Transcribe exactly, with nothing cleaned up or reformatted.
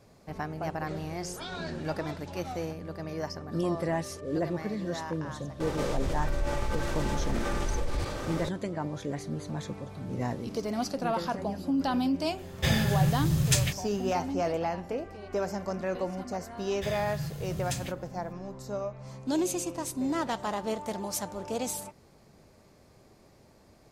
La familia para mí es lo que me enriquece, lo que me ayuda a ser mejor. Mientras las mujeres no estemos en pie de igualdad con los hombres, mientras no tengamos las mismas oportunidades. Y que tenemos que trabajar conjuntamente en igualdad. Sigue hacia adelante, te vas a encontrar con muchas piedras, eh, te vas a tropezar mucho. No necesitas nada para verte hermosa porque eres